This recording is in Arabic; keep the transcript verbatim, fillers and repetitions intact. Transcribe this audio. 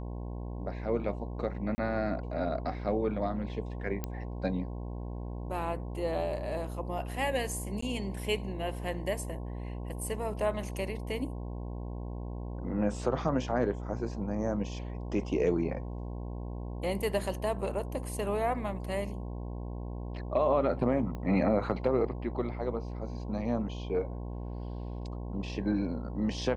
باحاول أفكّر إن أنا أ أحوّل وأعمل shift career في حتّة تانية. بعد آآ خم خَمَس سنين خدمة في هندسة، هتسيبها وتعمل career تاني؟ م الصراحة مش عارف، حاسس إن هي مش حتّتي أوي يعني. يعني أنت دخلتها بإرادتك في ثانوية عامة متهيأ لي. آه، آه، لأ تمام، يعني أنا دخلتها بإرادتي وكل حاجة، بس حاسس إن هي مش مش ال مش